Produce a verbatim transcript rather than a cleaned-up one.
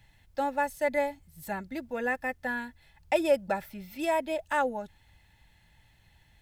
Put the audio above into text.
tɔ va se ɖe zã blibo la katã eye gbafivi aɖe awɔ